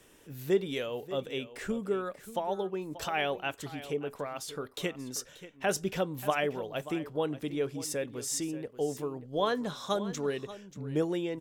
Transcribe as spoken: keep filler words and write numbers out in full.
Video of a cougar following Kyle after he came across her kittens has become viral. I think one video he said was seen over one hundred million